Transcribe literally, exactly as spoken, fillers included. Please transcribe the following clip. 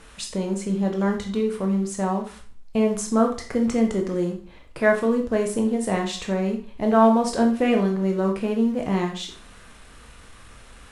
things he had learned to do for himself, and smoked contentedly, carefully placing his ashtray and almost unfailingly locating the ash